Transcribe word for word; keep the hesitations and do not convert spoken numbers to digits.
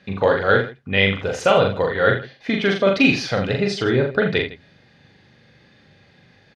courtyard, named the Sellen Courtyard, features motifs from the history of printing.